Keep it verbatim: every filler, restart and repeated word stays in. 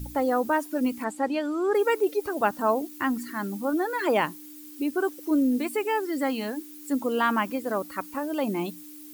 हाथायाव बासफोरनि थासारिया ओरैबायदि गिथाव बाथाव आं सानहरनोनो हाया। बेफोरो खुनबेसे गाज्रि जायो जोंखौ लामा गेजेराव थाबथाहोलायनाय।